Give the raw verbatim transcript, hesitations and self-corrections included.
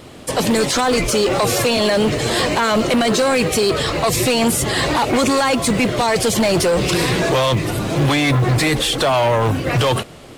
of neutrality of Finland, um, a majority of Finns uh, would like to be part of NATO? Well, we ditched our doctrine